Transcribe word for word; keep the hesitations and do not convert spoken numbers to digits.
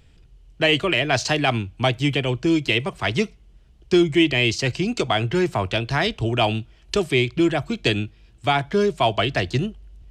Đây có lẽ là sai lầm mà nhiều nhà đầu tư dễ mắc phải nhất. Tư duy này sẽ khiến cho bạn rơi vào trạng thái thụ động trong việc đưa ra quyết định và rơi vào bẫy tài chính.